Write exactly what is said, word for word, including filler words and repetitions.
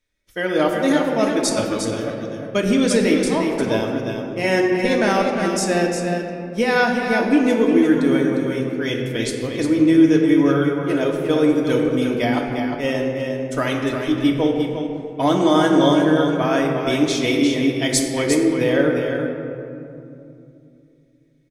fairly often. They have a lot of good stuff over there. But he was at a talk for them and came out and said, yeah, yeah, we knew what we were doing when we created Facebook, and we knew that we were, you know, filling the dopamine gap and, and trying to keep people, people online longer by being shady and exploiting their, their